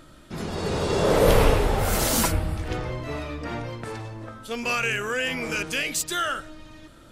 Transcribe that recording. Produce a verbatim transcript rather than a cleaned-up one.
Somebody ring the Dinkster!